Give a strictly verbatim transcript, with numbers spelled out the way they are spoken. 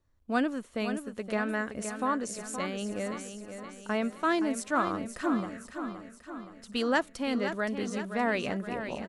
One of the things of that the, the Gamma is Gamma fondest of saying is, I am fine and strong, come now. To be left-handed renders you very enviable.